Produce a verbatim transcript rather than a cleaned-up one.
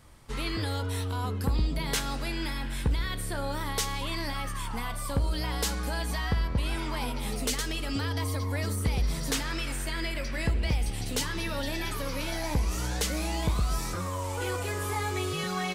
Been up, I'll come down when I'm not so high and life's not so loud, cause I've been wet. Tsunami the mouth, that's a real set. Tsunami the sound, they the real best. Tsunami rolling, that's the realest.